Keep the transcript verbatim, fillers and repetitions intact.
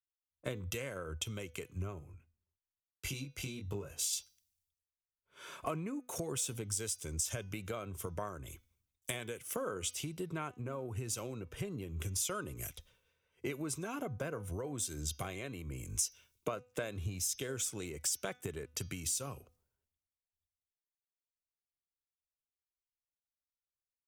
and dare to make it known. P P Bliss. A new course of existence had begun for Barney, and at first he did not know his own opinion concerning it. It was not a bed of roses by any means, but then he scarcely expected it to be so.